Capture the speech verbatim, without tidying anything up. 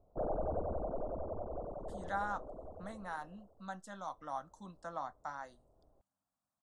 พิราบไม่งั้นมันจะหลอกหลอนคุณตลอดไป